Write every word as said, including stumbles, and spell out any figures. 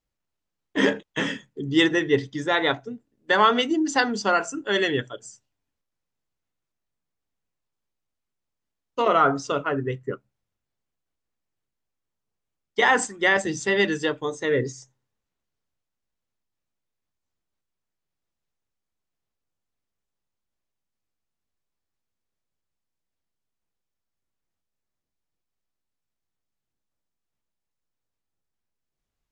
Bir de bir. Güzel yaptın. Devam edeyim mi, sen mi sorarsın? Öyle mi yaparız? Sor abi, sor. Hadi bekliyorum. Gelsin gelsin. Severiz, Japon severiz.